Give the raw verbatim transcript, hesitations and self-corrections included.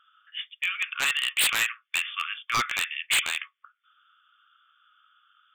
Ist irgendeine Entscheidung besser als gar keine Entscheidung?